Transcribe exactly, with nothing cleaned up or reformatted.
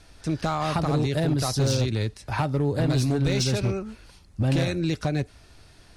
نتاع تعليق نتاع تسجيلات حضروا امس المباشر كان لقناه